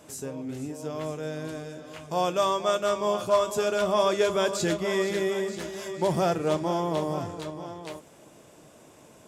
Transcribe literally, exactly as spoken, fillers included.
میذاره. حالا منم و خاطره های بچگی محرما